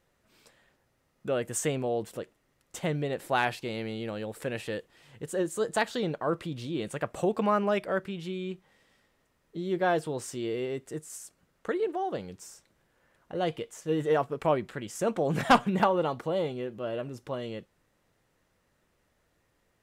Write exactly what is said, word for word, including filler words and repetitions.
the like the same old like ten minute flash game, and you know you'll finish it. It's it's it's actually an R P G. It's like a Pokemon like R P G. You guys will see it. It's pretty involving. It's I like it. It's, it's probably pretty simple now now that I'm playing it, but I'm just playing it